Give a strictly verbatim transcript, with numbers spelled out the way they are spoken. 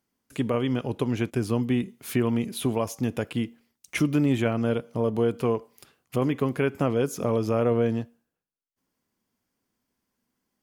Keď bavíme o tom, že tie zombie filmy sú vlastne taký čudný žáner, lebo je to veľmi konkrétna vec, ale zároveň